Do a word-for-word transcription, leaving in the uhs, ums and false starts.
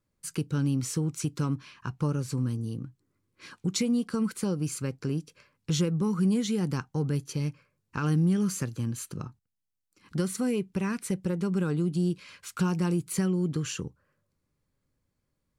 plným súcitom a porozumením. Učeníkom chcel vysvetliť, že Boh nežiada obete, ale milosrdenstvo. Do svojej práce pre dobro ľudí vkladali celú dušu.